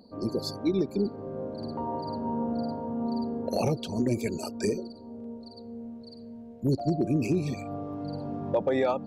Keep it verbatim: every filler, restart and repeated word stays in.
नहीं कर सकी, लेकिन औरत होने के नाते वो इतनी बुरी नहीं है। पापा ये आप